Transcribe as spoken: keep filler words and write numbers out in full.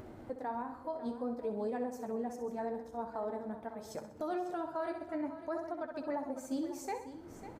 de trabajo y contribuir a la salud y la seguridad de los trabajadores de nuestra región. Todos los trabajadores que estén expuestos a partículas de sílice